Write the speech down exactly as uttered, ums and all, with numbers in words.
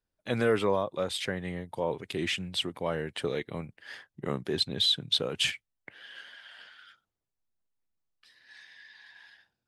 And there's a lot less training and qualifications required to like own your own business and such.